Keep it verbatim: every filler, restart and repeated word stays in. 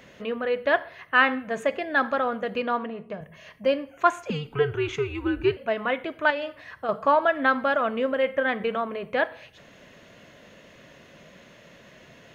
numerator and the second number on the denominator. Then first equivalent ratio you will get by multiplying a common number on numerator and denominator.